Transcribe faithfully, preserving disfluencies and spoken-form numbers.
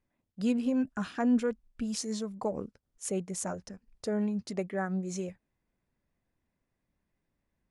"Give him a hundred pieces of gold," said the Sultan, turning to the Grand Vizier.